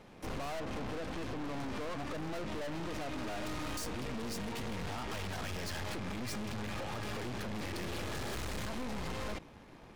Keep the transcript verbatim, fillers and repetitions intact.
बार फितरत के तुम लोगों को मुकम्मल प्लानिंग के साथ मिला है। सभी मेरी जिंदगी में ना आईना आया जाए तो मेरी जिंदगी में बहुत बड़ी कमी रह जाएगी।